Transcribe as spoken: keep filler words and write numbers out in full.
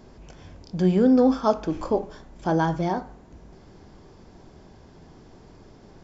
Do YOU know How to Cook Falafel